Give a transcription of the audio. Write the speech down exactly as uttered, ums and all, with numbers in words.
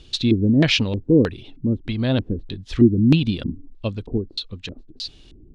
The national authority must be manifested through the medium of the courts of justice.